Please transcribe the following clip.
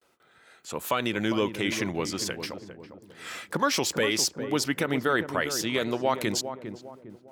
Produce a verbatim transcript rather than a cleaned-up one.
So finding a new location was essential. Commercial space was becoming very pricey, and the walk-ins